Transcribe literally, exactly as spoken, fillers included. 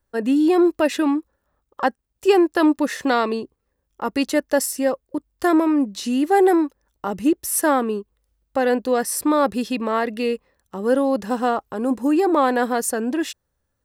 मदीयं पशुम् अत्यन्तं पुष्णामि, अपि च तस्य उत्तमं जीवनम् अभीप्सामि, परन्तु अस्माभिः मार्गे अवरोधः अनुभूयमानः सन्दृश्यते।